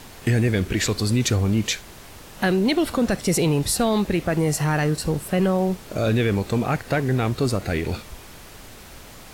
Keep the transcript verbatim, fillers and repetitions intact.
Ja neviem, prišlo to z ničoho nič. A nebol v kontakte s iným psom, prípadne s hárajúcou fenou? A neviem o tom, ak tak nám to zatajil.